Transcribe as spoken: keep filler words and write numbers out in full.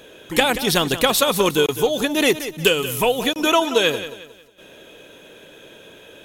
Kaartjes aan de kassa voor de volgende rit, de volgende ronde.